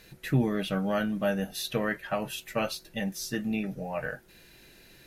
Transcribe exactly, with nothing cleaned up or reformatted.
Tours are run by the Historic House Trust and Sydney Water.